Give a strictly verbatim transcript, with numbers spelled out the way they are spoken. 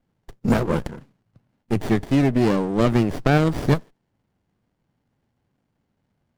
networker. It's your cue to be a loving spouse. Yep.